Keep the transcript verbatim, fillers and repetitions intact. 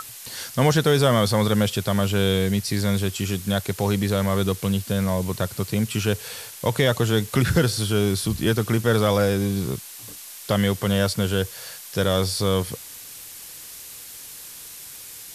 No môže to byť zaujímavé, samozrejme ešte tam má, že mid-season, že čiže nejaké pohyby zaujímavé doplniť ten, alebo takto tým, čiže OK, akože Clippers, že sú, je to Clippers, ale tam je úplne jasné, že teraz v